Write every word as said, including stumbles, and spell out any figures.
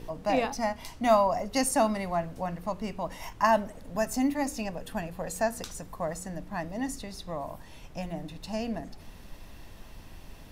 But yeah. uh, no, just so many one, wonderful people. Um, what's interesting about twenty-four Sussex, of course, in the Prime Minister's role in entertainment,